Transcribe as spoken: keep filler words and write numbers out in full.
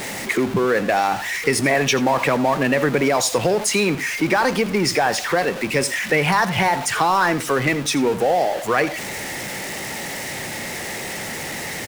Cooper and uh, his manager, Markel Martin, and everybody else, the whole team, you got to give these guys credit because they have had time for him to evolve, right?